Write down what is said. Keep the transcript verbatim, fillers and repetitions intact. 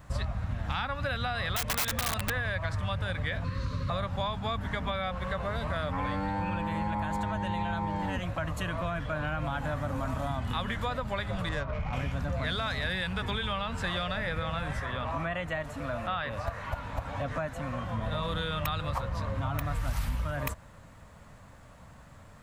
ஆரம்பத்தில் எல்லா எல்லா படத்துலையுமே வந்து கஷ்டமாக தான் இருக்குது. அப்புறம் போக போக பிக்கப்பாக பிக்கப்பாக உங்களுக்கு இதில் கஷ்டமாக தெரியலைங்களா? நம்ம இன்ஜினியரிங் படிச்சிருக்கோம், இப்போ என்னால் மாட்டு வியாபாரம் பண்ணுறோம். அப்படி பார்த்தா பிழைக்க முடியாது. அப்படி பார்த்தா எல்லா எந்த தொழில் வேணாலும் செய்யணும், எது வேணாலும் இது செய்யணும். மேரேஜ் ஆயிடுச்சுங்களா? ஆ ஆயிடுச்சு. எப்போ ஆச்சுங்க உங்களுக்கு? ஒரு நாலு மாதம் ஆச்சு. நாலு மாதம் ஆச்சு. இப்போ தான்